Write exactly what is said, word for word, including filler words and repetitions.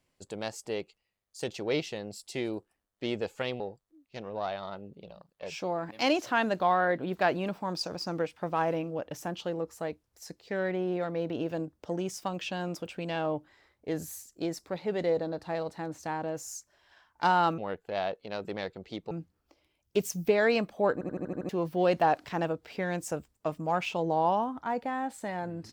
domestic situations to be the framework can rely on, you know. As, sure. Anytime the Guard, you've got uniformed service members providing what essentially looks like security or maybe even police functions, which we know is is prohibited in a Title ten status. Um, work that, you know, the American people. It's very important to avoid that kind of appearance of, of martial law, I guess, and